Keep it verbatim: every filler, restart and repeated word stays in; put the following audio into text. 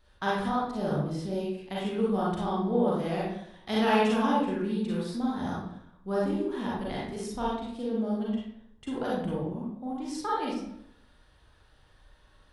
I can't tell, mistake, as you look on Tom Moore there, and I try to read your smile, whether you happen at this particular moment to adore or despise.